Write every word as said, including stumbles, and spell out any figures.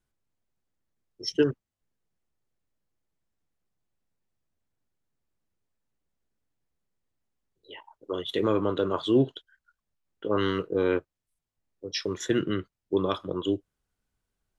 Bestimmt. Ja, aber ich denke mal, wenn man danach sucht, dann äh, wird schon finden, wonach man sucht.